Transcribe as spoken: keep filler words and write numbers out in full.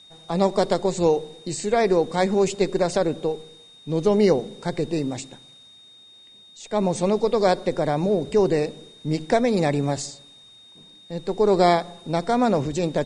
あの方こそイスラエルを解放してくださると望みをかけていました。しかもそのことがあってからもう今日でみっかめになります。ところが仲間の婦人た